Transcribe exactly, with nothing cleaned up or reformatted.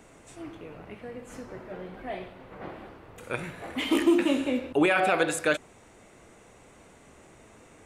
Thank you. I feel like it's super curly and cray. We have to have a discussion.